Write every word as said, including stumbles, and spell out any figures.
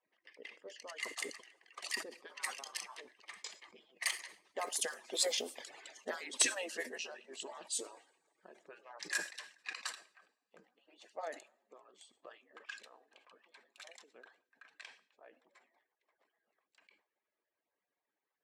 First of all, put the dumpster position. Now I use two minifigures, I use one, so I put it on there. And he's fighting those Lightyear, so I'll put it in there because they're fighting.